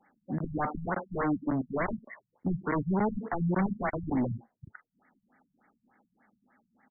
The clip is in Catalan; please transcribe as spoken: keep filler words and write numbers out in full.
la part del complet i fregit amb una parabola.